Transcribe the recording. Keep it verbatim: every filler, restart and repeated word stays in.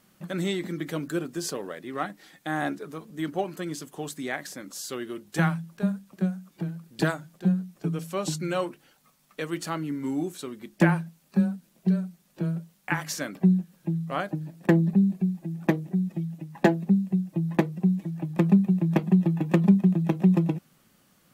And here you can become good at this already, right? And the, the important thing is, of course, the accents. So you go da, da, da, da, da, da, to the first note every time you move. So we get da, da, da, da, accent, right?